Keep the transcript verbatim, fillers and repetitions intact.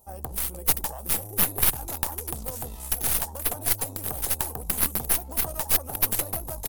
Du legst die Bahn, ich muss nicht einmal an, ich muss nicht einmal an, ich muss nicht einmal an, und du, die Zeit muss man auch schon nach dem Steigern,